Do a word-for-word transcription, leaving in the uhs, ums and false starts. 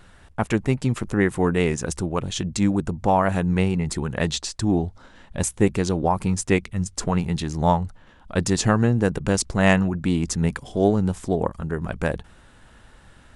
After thinking for three or four days as to what I should do with the bar I had made into an edged tool, as thick as a walking stick and twenty inches long, I determined that the best plan would be to make a hole in the floor under my bed.